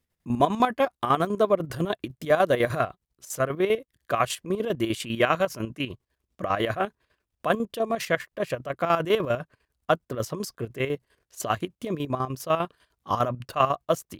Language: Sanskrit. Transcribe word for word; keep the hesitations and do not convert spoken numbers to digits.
मम्मट आनन्दवर्धन इत्यादयः सर्वे काश्मीरदेशीयाः सन्ति प्रायः पञ्चमषष्ठशतकादेव अत्र संस्कृते साहित्यमीमांसा आरब्धा अस्ति